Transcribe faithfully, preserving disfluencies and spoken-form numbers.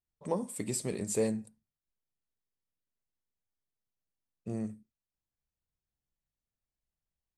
عظمة في جسم الإنسان. مم.